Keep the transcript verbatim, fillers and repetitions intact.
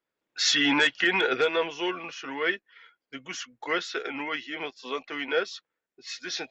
Syin akkin, d anamzul n uselway deg useggas n wagim d tẓa twinas d seddis n tmanyin.